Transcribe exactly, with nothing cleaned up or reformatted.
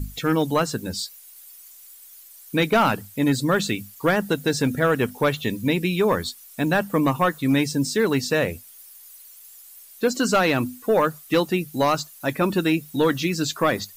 eternal blessedness. May God, in His mercy, grant that this imperative question may be yours, and that from the heart you may sincerely say, "Just as I am poor, guilty, lost, I come to Thee, Lord Jesus Christ,